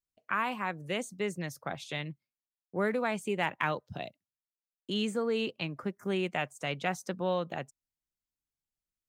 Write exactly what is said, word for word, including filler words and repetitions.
I have this business question. Where do I see that output? Easily and quickly, that's digestible, that's